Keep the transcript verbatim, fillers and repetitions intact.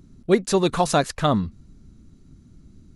Wait till the Cossacks come.